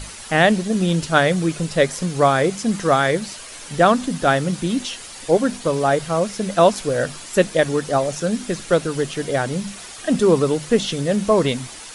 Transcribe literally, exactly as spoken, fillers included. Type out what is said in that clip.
And in the meantime, we can take some rides and drives down to Diamond Beach, over to the lighthouse and elsewhere, said Edward Ellison, his brother Richard adding, and do a little fishing and boating.